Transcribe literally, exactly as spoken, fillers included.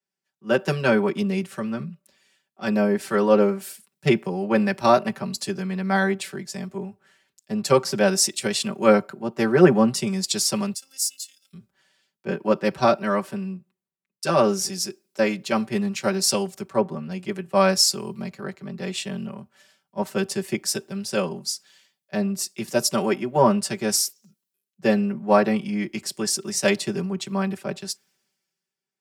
Let them know what you need from them. I know for a lot of people, when their partner comes to them in a marriage, for example, and talks about a situation at work, what they're really wanting is just someone to listen to them. But what their partner often does is they jump in and try to solve the problem. They give advice or make a recommendation or offer to fix it themselves. And if that's not what you want, I guess, then why don't you explicitly say to them, would you mind if I just